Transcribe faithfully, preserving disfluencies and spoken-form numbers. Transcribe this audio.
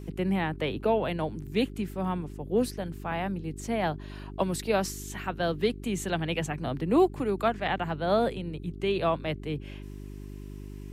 at den her dag i går er enormt vigtig for ham, og for Rusland fejrer militæret, og måske også har været vigtig, selvom han ikke har sagt noget om det nu, kunne det jo godt være, at der har været en idé om, at det